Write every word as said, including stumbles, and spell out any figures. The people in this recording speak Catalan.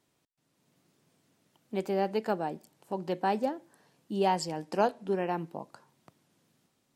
Netedat de cavall, foc de palla i ase al trot duraran poc.